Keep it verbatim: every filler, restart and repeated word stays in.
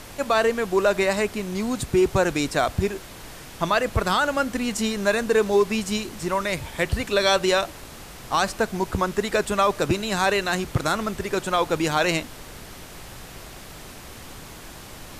के बारे में बोला गया है कि न्यूज़पेपर बेचा। फिर हमारे प्रधानमंत्री जी नरेंद्र मोदी जी जिन्होंने हैट्रिक लगा दिया, आज तक मुख्यमंत्री का चुनाव कभी नहीं हारे, ना ही प्रधानमंत्री का चुनाव कभी हारे हैं।